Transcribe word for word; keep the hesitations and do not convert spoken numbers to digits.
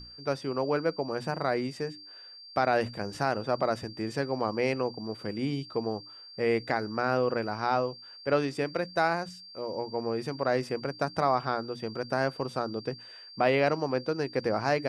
Entonces, si uno vuelve como a esas raíces para descansar, o sea, para sentirse como ameno, como feliz, como eh, calmado, relajado. Pero si siempre estás, o, o como dicen por ahí, siempre estás trabajando, siempre estás esforzándote, va a llegar un momento en el que te vas a desgastar